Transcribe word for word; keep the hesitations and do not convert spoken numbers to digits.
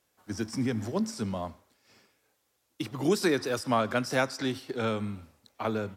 Wir sitzen hier im Wohnzimmer. Ich begrüße jetzt erstmal ganz herzlich ähm, alle